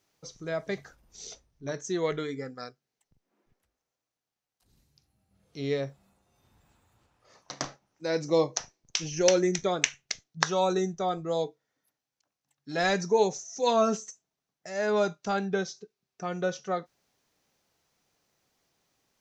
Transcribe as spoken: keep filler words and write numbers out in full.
Let's play a pick. Let's see what do we get, man. Yeah. Let's go. Joelinton. Joelinton, bro. Let's go. First ever Thunderst Thunderstruck